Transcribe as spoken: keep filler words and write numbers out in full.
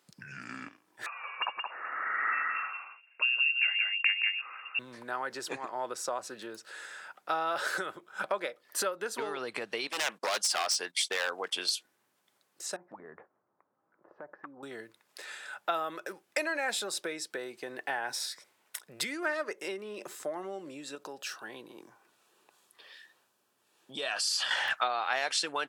Now I just want all the sausages. Uh, okay, so this was really good. They even have blood sausage there, which is Se- weird. Sexy weird. Um, International Space Bacon asks, do you have any formal musical training? Yes. Uh, I actually went